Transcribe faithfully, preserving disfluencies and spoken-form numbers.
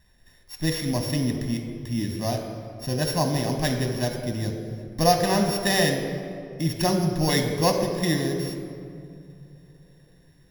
especially my senior peers, right? So that's not me, I'm playing devil's advocate here. But I can understand if Jungle Boy got the clearance